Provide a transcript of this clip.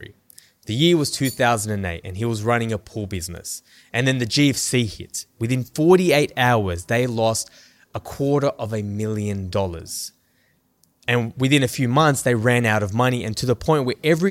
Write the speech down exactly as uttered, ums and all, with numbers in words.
The year was two thousand eight and he was running a pool business. And then the G F C hit. Within forty-eight hours, they lost a quarter of a million dollars. And within a few months, they ran out of money, and to the point where every